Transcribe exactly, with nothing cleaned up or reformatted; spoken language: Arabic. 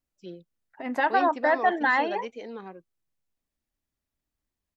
انتي. انت عارفه انا وانتي بقى ما طلعت قلتليش المعايا. اتغديتي ايه النهارده؟